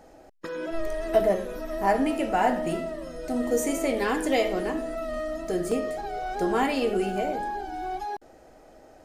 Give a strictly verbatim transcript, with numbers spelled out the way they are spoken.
अगर हारने के बाद भी तुम खुशी से नाच रहे हो ना, तो जीत तुम्हारी ही हुई है।